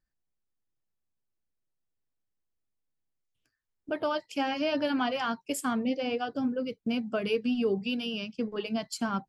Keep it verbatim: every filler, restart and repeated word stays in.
but और क्या है, अगर हमारे आँख के सामने रहेगा तो हम लोग इतने बड़े भी योगी नहीं है कि बोलेंगे अच्छा आप